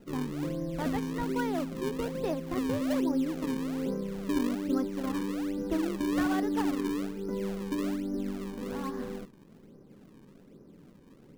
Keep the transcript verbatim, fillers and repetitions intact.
さ、私の声を聞いてって叫んでもいいから。その気持ちは人に伝わるから。